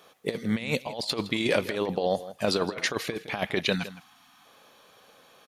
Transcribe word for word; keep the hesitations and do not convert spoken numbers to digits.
It may also be available as a retrofit package in the